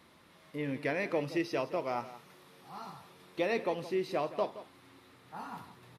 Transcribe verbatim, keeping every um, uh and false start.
因为今日公司消毒啊，今日公司消毒。啊。